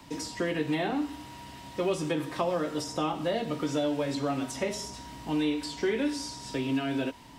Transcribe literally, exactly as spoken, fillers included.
Extruded now. There was a bit of colour at the start there because they always run a test on the extruders, so you know that